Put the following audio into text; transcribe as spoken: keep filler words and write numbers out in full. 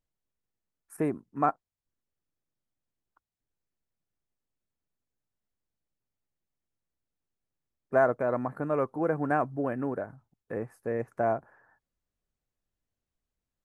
Sí, ma- claro, claro, más que una locura es una buenura. Este está.